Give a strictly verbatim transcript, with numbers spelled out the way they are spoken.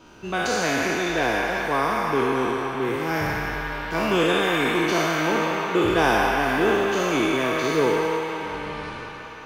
Ban chấp hành Trung ương Đảng các khóa mười một, mười hai tháng mười năm hai nghìn không trăm hai mươi mốt được Đảng, Nhà nước cho nghỉ theo chế độ.